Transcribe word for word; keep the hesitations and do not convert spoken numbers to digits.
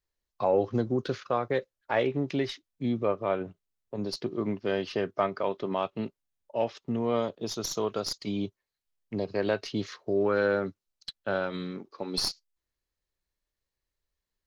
Auch eine gute Frage. Eigentlich überall findest du irgendwelche Bankautomaten. Oft nur ist es so, dass die eine relativ hohe ähm, Kommission